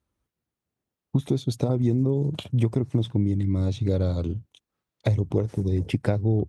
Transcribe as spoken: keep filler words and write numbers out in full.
Justo eso estaba viendo. Yo creo que nos conviene más llegar al aeropuerto de Chicago